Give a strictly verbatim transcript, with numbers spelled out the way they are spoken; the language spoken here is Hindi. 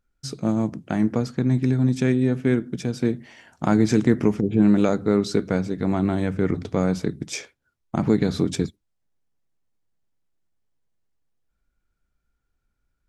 टाइम पास करने के लिए होनी चाहिए, या फिर कुछ ऐसे आगे चल के प्रोफेशन में लाकर उससे पैसे कमाना, या फिर रुतबा, ऐसे कुछ? आपका क्या सोच है?